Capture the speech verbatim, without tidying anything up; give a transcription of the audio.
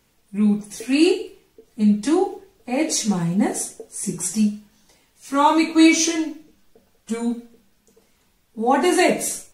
root three into h minus sixty. From equation two, what is x?